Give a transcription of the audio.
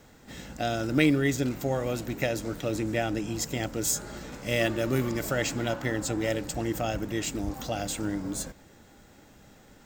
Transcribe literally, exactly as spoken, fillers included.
Uh, the main reason for it was because we're closing down the East Campus and uh, moving the freshmen up here, and so we added twenty-five additional classrooms.